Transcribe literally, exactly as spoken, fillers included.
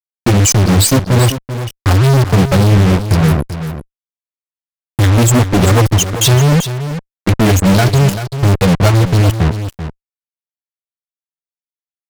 y sus discípulos habían acompañado en el camino. El mismo cuidador de sus posesiones y cuyos milagros contemplaban con los ojos.